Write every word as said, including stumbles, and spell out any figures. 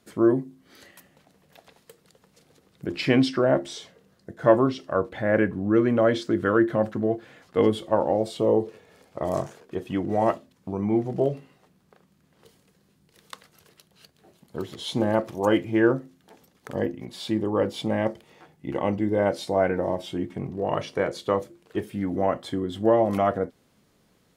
through. The chin straps, the covers are padded really nicely, very comfortable. Those are also, uh, if you want, removable. There's a snap right here, right? You can see the red snap. You'd undo that, slide it off so you can wash that stuff if you want to as well. I'm not going to